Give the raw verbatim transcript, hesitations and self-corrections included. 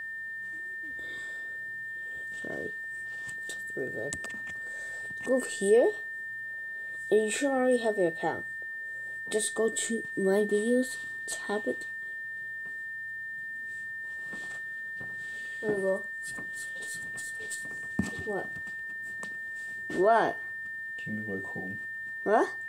Sorry. Good. Go over here, and you should already have your account. Just go to my videos, tap it. There we go. What? What? Can you like home? What?